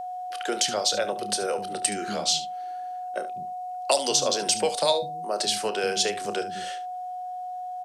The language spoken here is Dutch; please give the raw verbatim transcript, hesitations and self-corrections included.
op het kunstgras en op het, uh, op het natuurgras. Uh, anders als in de sporthal, maar het is voor de, zeker voor de